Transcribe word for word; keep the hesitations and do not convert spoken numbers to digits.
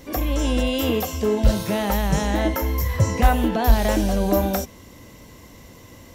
Ritunggat gambaran wong